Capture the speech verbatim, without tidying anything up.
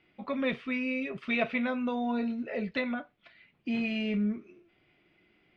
poco me fui, fui afinando el, el tema y